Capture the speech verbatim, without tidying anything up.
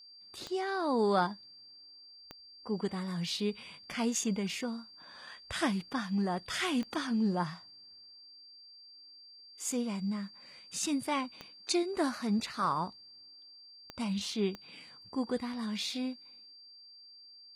跳啊！咕咕达老师开心地说，太棒了，太棒了。虽然呢，现在真的很吵，但是咕咕达老师